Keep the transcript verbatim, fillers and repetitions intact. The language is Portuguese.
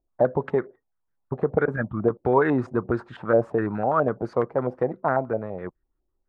É porque, porque, por exemplo, depois, depois que tiver a cerimônia, o pessoal quer música animada, né?